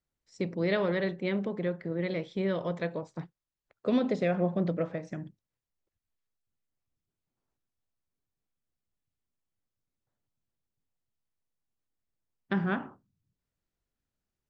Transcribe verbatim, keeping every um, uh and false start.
Si pudiera volver el tiempo, creo que hubiera elegido otra cosa. ¿Cómo te llevas vos con tu profesión? Ajá.